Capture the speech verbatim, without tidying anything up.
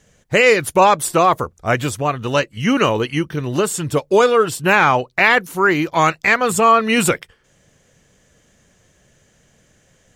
Hey, it's Bob Stauffer. I just wanted to let you know that you can listen to Oilers Now ad-free on Amazon Music.